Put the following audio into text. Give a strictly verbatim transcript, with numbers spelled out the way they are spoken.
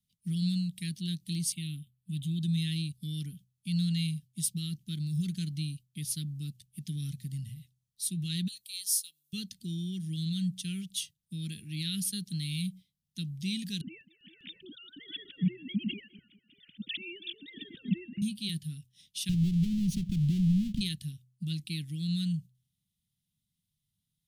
Roman Catholic کلیسیا وجود میں آئی اور انہوں نے اس بات پر مہر کر دی کہ سبت اتوار کا دن ہے۔ سو بائبل کے سبت کو رومن چرچ اور ریاست نے تبدیل کر دیا نہیں کیا تھا، شاگردوں نے اسے تبدیل نہیں کیا تھا، بلکہ رومن